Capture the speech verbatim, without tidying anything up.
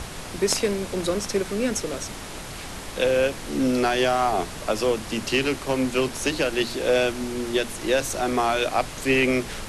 ein bisschen umsonst telefonieren zu lassen? Äh, naja, also die Telekom wird sicherlich ähm, jetzt erst einmal abwägen,